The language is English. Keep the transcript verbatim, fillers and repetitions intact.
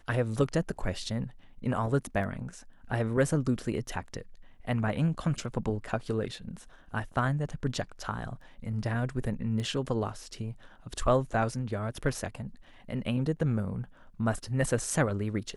I have looked at the question in all its bearings, I have resolutely attacked it, and by incontrovertible calculations, I find that a projectile endowed with an initial velocity of twelve thousand yards per second and aimed at the moon must necessarily reach